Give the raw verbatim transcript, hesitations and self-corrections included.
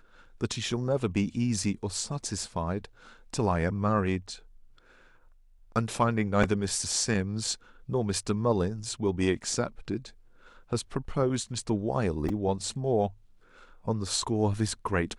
that it shall never be easy or satisfied till I am married. And finding neither Mister Sims nor Mister Mullins will be accepted, has proposed Mister Wiley once more, on the score of his great